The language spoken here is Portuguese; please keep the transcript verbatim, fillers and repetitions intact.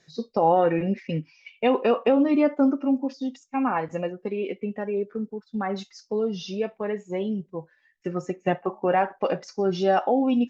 consultório, enfim. Eu, eu, eu não iria tanto para um curso de psicanálise, mas eu, teria, eu tentaria ir para um curso mais de psicologia, por exemplo, se você quiser procurar psicologia ou